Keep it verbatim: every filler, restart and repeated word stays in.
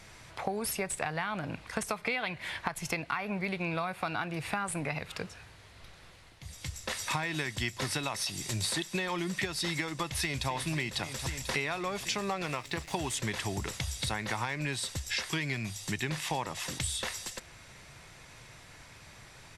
Pros jetzt erlernen? Christoph Gehring hat sich den eigenwilligen Läufern an die Fersen geheftet. Haile Gebrselassie, in Sydney Olympiasieger über zehntausend Meter. Er läuft schon lange nach der Pose-Methode. Sein Geheimnis: Springen mit dem Vorderfuß.